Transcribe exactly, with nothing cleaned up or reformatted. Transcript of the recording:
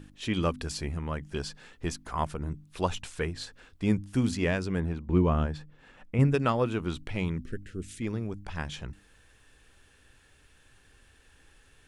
She loved to see him like this, his confident, flushed face, the enthusiasm in his blue eyes, and the knowledge of his pain pricked her feeling with passion.